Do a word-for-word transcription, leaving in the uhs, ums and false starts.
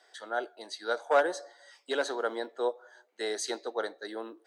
en Ciudad Juárez y el aseguramiento de ciento cuarenta y un